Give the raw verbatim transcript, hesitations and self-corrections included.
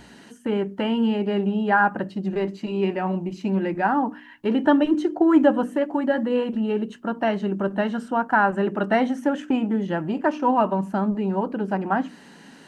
Você tem ele ali, ah, para te divertir, ele é um bichinho legal, ele também te cuida, você cuida dele, ele te protege, ele protege a sua casa, ele protege seus filhos. Já vi cachorro avançando em outros animais